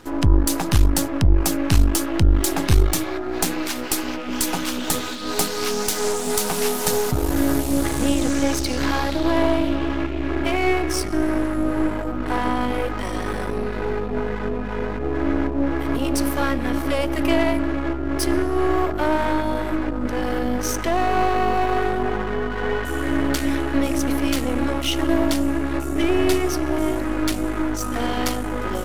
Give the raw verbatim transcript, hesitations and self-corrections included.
Makes me feel emotional. These winds that blow.